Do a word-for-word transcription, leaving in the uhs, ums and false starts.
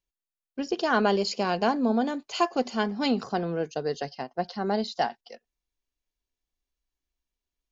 روزی که عملش کردن مامانم تک و تنها این خانم رو جابجا کرد و کمرش درد گرفت.